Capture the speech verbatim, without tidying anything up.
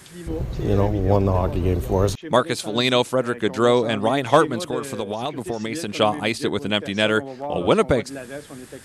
you know, won the hockey game for us. Marcus Foligno, Frederick Gaudreau, and Ryan Hartman scored for the Wild before Mason Shaw iced it with an empty netter, while Winnipeg's